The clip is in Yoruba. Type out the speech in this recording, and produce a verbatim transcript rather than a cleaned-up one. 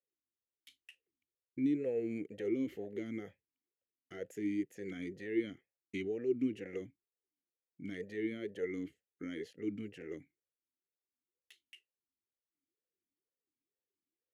Nínú jọ̀lọ́ọ̀fù Ghana àti ti Nàìjíríà, èwo ló dùn jùlọ? Nigeria jollof rice ló dùn jùlọ.